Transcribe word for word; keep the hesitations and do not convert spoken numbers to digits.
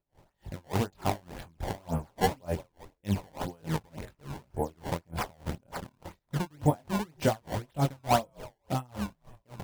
And over time, the component of what, like, influence, like, for the working home. Well, good job. We're talking about, um,